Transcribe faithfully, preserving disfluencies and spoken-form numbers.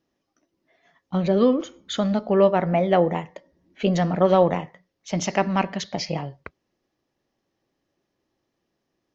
Els adults són de color vermell daurat fins a marró daurat, sense cap marca especial.